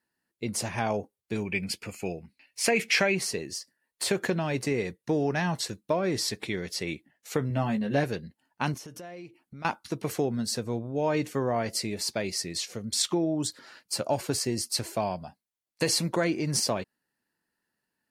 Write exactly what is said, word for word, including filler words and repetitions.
into how buildings perform. Safe Traces took an idea born out of biosecurity from nine eleven and today map the performance of a wide variety of spaces, from schools to offices to pharma. There's some great insight.